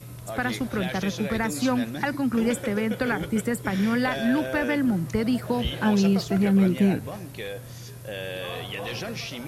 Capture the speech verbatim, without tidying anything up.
para su pronta recuperación. Al concluir este evento, la artista española Lupe Belmonte dijo: a mí especialmente